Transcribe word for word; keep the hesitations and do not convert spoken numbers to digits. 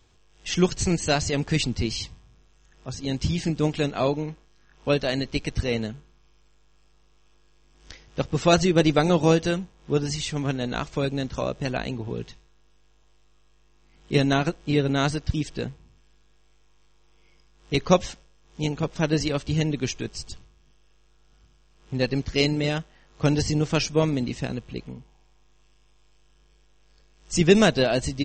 Schluchzend saß sie am Küchentisch. Aus ihren tiefen, dunklen Augen rollte eine dicke Träne. Doch bevor sie über die Wange rollte, wurde sie schon von der nachfolgenden Trauerperle eingeholt. Ihre, Na- ihre Nase triefte. Ihr Kopf, ihren Kopf hatte sie auf die Hände gestützt. Hinter dem Tränenmeer konnte sie nur verschwommen in die Ferne blicken. Sie wimmerte, als sie